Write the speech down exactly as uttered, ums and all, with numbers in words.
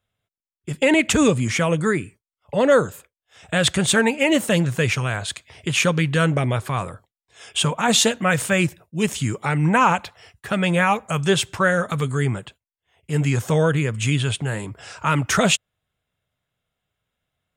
If any two of you shall agree on earth as concerning anything that they shall ask, it shall be done by my Father. So I set my faith with you. I'm not coming out of this prayer of agreement in the authority of Jesus' name. I'm trusting